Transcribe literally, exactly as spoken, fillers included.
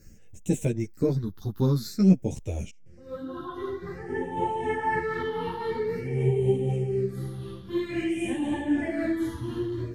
Stéphanie Corr nous propose ce reportage.